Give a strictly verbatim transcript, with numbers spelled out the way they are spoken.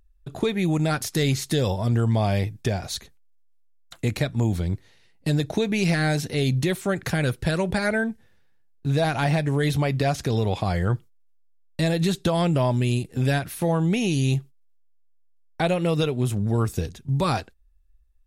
The Quibi would not stay still under my desk. It kept moving. And the Quibi has a different kind of pedal pattern that I had to raise my desk a little higher. And it just dawned on me that for me, I don't know that it was worth it. But